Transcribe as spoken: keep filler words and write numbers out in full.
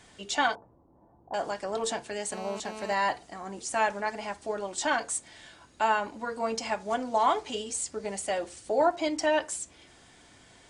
chunk, uh, like a little chunk for this and a little chunk for that on each side. We're not going to have four little chunks. Um, we're going to have one long piece. We're going to sew four pin tucks